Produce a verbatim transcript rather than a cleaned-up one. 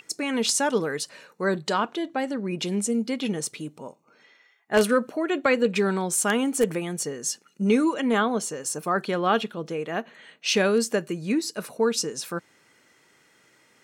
Spanish settlers were adopted by the region's indigenous people. As reported by the journal Science Advances, new analysis of archaeological data shows that the use of horses for